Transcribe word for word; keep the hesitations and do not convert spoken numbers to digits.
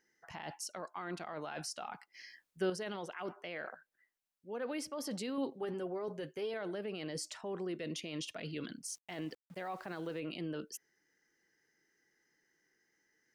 pets or aren't our livestock, those animals out there, what are we supposed to do when the world that they are living in has totally been changed by humans? And they're all kind of living in the